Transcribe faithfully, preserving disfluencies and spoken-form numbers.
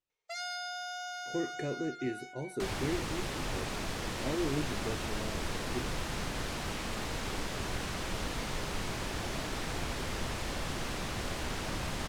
Pork cutlet is also very tasty, but our religion doesn't allow us to do it.